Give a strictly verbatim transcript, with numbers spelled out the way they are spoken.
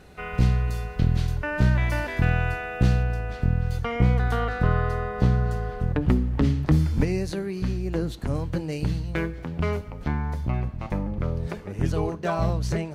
Misery loves company. His old dog sing